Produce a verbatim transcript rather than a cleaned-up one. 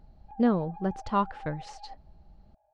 No, let's talk first.